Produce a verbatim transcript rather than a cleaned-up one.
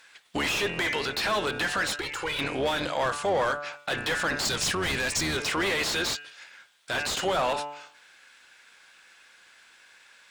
we should be able to tell the difference between one or four, a difference of three. That's either three aces, that's twelve,